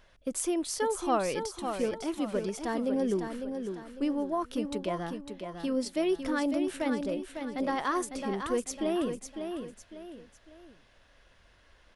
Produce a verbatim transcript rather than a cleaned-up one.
It seemed so it horrid so to horrid feel everybody standing aloof. Standing aloof. We were walking, we were together. walking together. He was very, he kind, was very and friendly, kind and friendly, and I asked and him I asked to explain. Him to explain.